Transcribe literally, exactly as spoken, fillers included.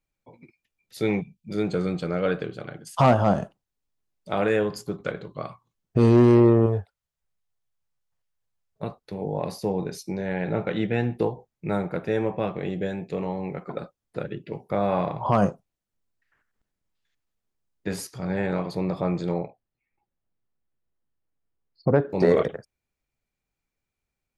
ずん、ずんちゃずんちゃ流れてるじゃないですか。はいはい。あれを作ったりとか、へえ。あとはそうですね、なんかイベント、なんかテーマパークのイベントの音楽だったりとか、はい。ですかね。なんかそんな感じのそれっものがありて、ます。